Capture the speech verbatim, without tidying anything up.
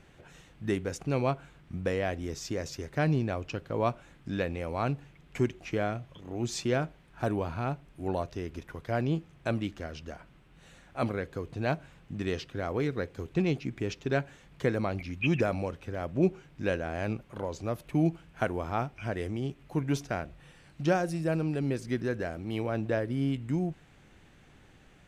دەیبەستنەوە بە یاریە سیاسیەکانی ناوچەکەوە لە نێوان تورکیا، رووسیا هەروەها وڵاتە یەکگرتووەکانی ئەمریکاشدا. ئەم ڕێککەوتنە درێژکراوەی ڕێککەوتنێکی پێشترە کە لە مانگی دوودا مۆرکرا بوو لەلایەن ڕۆزنەفت و هەروەها هەرێمی کوردستان. جا ئازیزانم لە مێزگردەدا میوانداری دوو